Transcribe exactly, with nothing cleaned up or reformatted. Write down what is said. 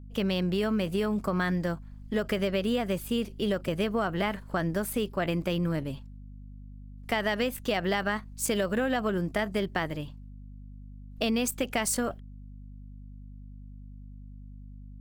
que me envió me dio un comando, lo que debería decir y lo que debo hablar. Juan doce y cuarenta y nueve. Cada vez que hablaba, se logró la voluntad del Padre. En este caso,